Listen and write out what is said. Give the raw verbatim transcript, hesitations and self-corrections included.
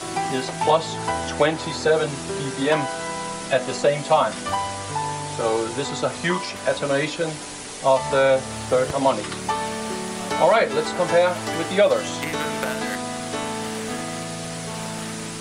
is plus twenty-seven p p m at the same time. So this is a huge attenuation of the third harmonic. Alright, let's compare with the others.